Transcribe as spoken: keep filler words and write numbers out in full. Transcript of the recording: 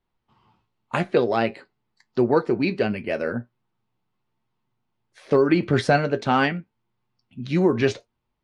I feel like the work that we've done together, thirty percent of the time, you were just